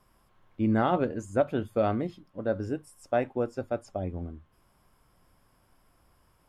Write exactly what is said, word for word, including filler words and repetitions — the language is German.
Die Narbe ist sattelförmig oder besitzt zwei kurze Verzweigungen.